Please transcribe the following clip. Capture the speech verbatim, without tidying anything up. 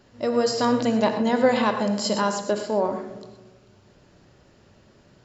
It was something that never happened to us before.